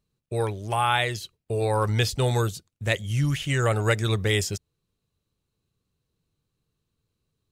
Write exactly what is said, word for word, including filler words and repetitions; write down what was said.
or lies or misnomers that you hear on a regular basis?